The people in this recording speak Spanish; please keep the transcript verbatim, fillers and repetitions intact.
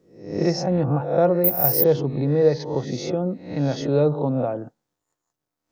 Tres años más tarde hacía su primera exposición en la ciudad condal.